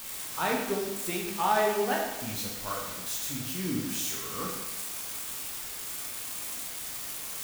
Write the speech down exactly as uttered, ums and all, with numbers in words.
I don't think I let these apartments to you, sir.